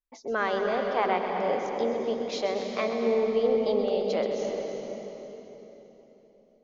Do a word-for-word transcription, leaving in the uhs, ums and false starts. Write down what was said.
as minor characters in fiction and moving images.